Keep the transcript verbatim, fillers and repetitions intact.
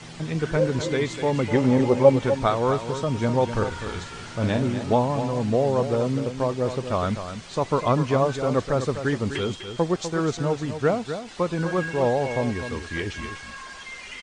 An independent state form a union with limited powers for some general purpose. When any one or more of them, in the progress of time, suffer unjust and oppressive grievances for which there is no redress but in a withdrawal from the association.